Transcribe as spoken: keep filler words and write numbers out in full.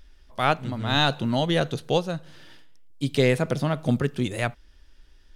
papá, a tu uh-huh. mamá, a tu novia, a tu esposa, y que esa persona compre tu idea.